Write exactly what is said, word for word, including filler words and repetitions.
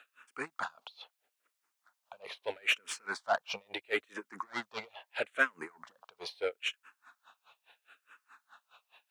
Speed, perhaps? An exclamation of satisfaction indicated that the gravedigger had found the object of his search.